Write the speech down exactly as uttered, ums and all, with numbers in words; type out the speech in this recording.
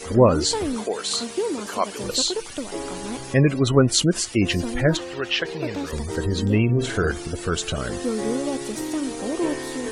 was, of course, the Copulus. And it was when Smith's agent passed through a checking-in room that his name was heard for the first time.